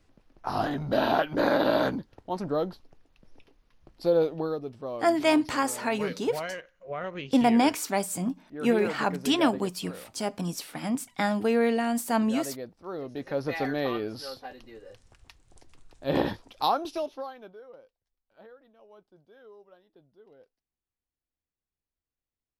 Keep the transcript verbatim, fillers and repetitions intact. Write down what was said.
I'm Batman. Want some drugs? So where are the drugs? And then pass her your Wait, gift. Why, why are we here? In the next lesson, You're you will have dinner with your through. Japanese friends, and we will learn some you useful. Get through because it's a maze. Knows how to do this. I'm still trying to do it. I already know what to do, but I need to do it.